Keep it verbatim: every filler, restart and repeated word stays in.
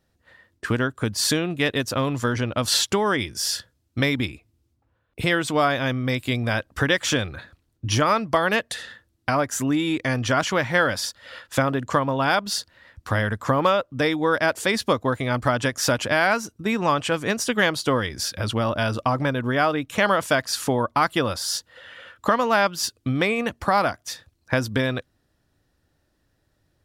Twitter could soon get its own version of stories. Maybe. Here's why I'm making that prediction. John Barnett, Alex Lee, and Joshua Harris founded Chroma Labs. Prior to Chroma, they were at Facebook working on projects such as the launch of Instagram Stories, as well as augmented reality camera effects for Oculus. Chroma Labs' main product has been